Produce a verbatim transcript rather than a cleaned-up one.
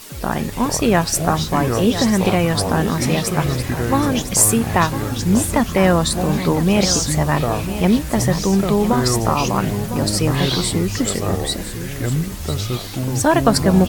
jostain asiasta, vai eikö hän pidä jostain asiasta, vaan sitä, mitä teos tuntuu merkitsevän ja mitä se tuntuu vastaavan, jos siltä kysyy kysymyksen. Saarikosken mukaan